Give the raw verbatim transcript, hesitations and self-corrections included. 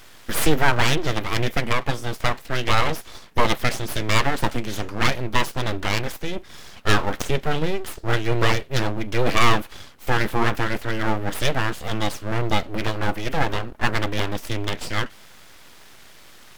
receiver range, and if anything happens to those top three guys, that efficiency matters. I think is a great investment in Dynasty uh, or keeper leagues, where you might, you know, we do have thirty-four and thirty-three-year-old receivers in this room that we don't know if either of them are going to be on this team next year.